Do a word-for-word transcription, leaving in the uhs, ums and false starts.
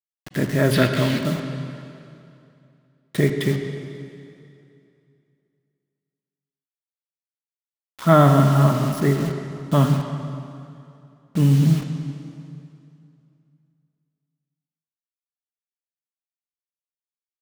कहते ऐसा था उनका। ठीक ठीक हाँ हाँ हाँ हाँ सही बात। हाँ हाँ